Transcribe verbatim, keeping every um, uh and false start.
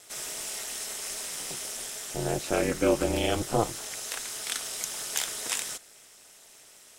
And that's how you build an E M pump.